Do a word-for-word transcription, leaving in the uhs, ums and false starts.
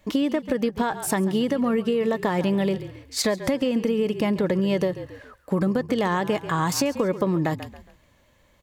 സംഗീതപ്രതിഭ സംഗീതമൊഴികെയുള്ള കാര്യങ്ങളിൽ ശ്രദ്ധ കേന്ദ്രീകരിക്കാൻ തുടങ്ങിയത് കുടുംബത്തിലാകെ ആശയക്കുഴപ്പമുണ്ടാക്കി.